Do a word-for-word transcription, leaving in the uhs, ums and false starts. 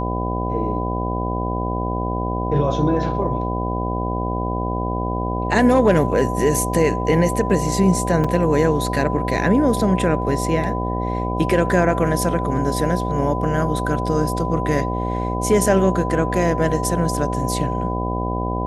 que lo asume de esa forma. Ah, no, bueno, pues este, en este preciso instante lo voy a buscar porque a mí me gusta mucho la poesía y creo que ahora con estas recomendaciones pues me voy a poner a buscar todo esto porque sí es algo que creo que merece nuestra atención, ¿no?